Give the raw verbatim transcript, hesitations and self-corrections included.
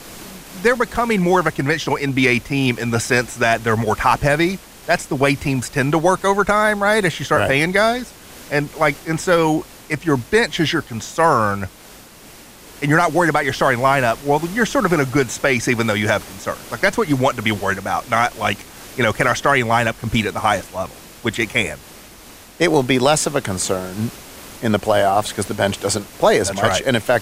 they're becoming more of a conventional N B A team in the sense that they're more top-heavy. That's the way teams tend to work over time, right, as you start right. paying guys. And like, and so if your bench is your concern and you're not worried about your starting lineup, well, you're sort of in a good space even though you have concerns. Like, that's what you want to be worried about, not like, you know, can our starting lineup compete at the highest level, which it can. It will be less of a concern in the playoffs because the bench doesn't play as That's much. Right. And in fact,